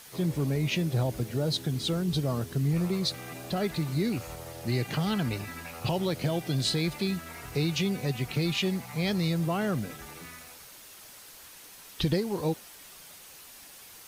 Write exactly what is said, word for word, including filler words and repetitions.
Information to help address concerns in our communities tied to youth, the economy, public health and safety, aging, education, and the environment. Today we're open.